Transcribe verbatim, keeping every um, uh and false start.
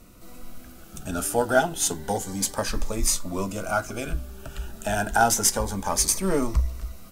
in the foreground, so both of these pressure plates will get activated. And as the skeleton passes through,